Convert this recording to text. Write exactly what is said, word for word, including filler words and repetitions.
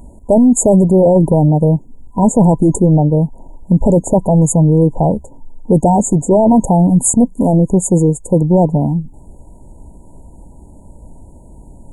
Then said the dear old grandmother, I shall help you to remember, and put a check on this unruly part. With that she drew out my tongue and snipped the end with her scissors till the blood ran.